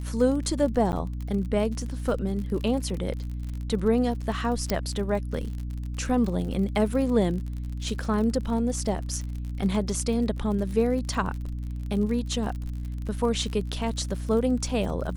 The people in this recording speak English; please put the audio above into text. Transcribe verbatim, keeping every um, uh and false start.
flew to the bell and begged the footman who answered it to bring up the house steps directly. Trembling in every limb, she climbed upon the steps and had to stand upon the very top and reach up before she could catch the floating tail of